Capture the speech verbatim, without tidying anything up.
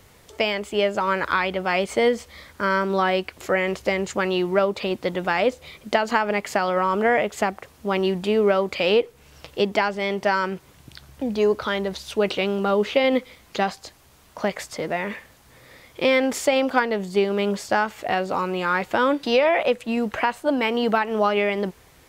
fancy as on iDevices. Um, like for instance, when you rotate the device, it does have an accelerometer, except when you do rotate, it doesn't um, do kind of switching motion, just clicks to there. And same kind of zooming stuff as on the iPhone. Here, if you press the menu button while you're in the